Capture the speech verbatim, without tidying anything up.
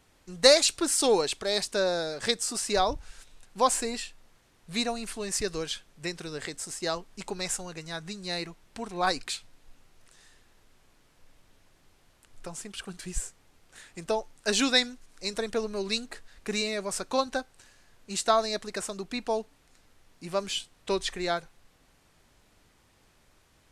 dez pessoas para esta rede social, vocês viram influenciadores dentro da rede social e começam a ganhar dinheiro por likes. Tão simples quanto isso. Então, ajudem-me, entrem pelo meu link, criem a vossa conta, instalem a aplicação do People e vamos todos criar